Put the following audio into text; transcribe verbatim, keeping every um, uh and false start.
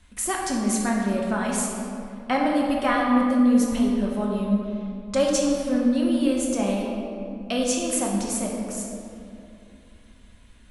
Accepting this friendly advice, Emily began with the newspaper volume dating from New Year's Day, eighteen seventy-six.